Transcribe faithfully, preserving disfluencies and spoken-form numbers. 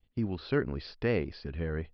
"He will certainly stay," said Harry.